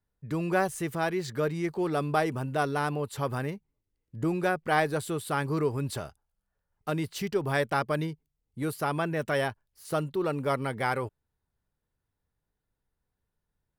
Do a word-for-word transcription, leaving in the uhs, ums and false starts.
डुङ्गा सिफारिस गरिएको लम्बाइभन्दा लामो छ भने डुङ्गा प्रायजसो साँघुरो हुन्छ, अनि छिटो भए तापनि यो सामान्यतया सन्तुलन गर्न गाह्रो।